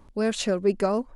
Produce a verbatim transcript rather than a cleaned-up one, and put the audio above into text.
Where shall we go?